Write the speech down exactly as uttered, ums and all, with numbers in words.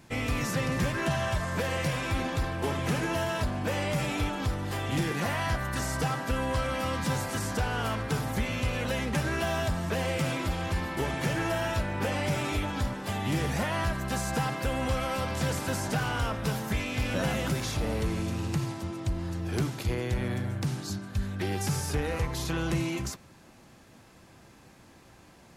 Sexually